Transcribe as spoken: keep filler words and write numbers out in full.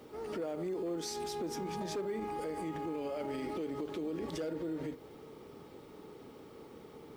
আমি ওর স্পেসিফিকেশন হিসেবেই ইটগুলো আমি তৈরি করতে বলি, যার উপরে